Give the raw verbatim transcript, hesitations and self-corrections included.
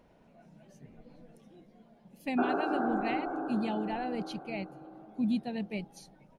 Femada de burret i llaurada de xiquet, collita de pets.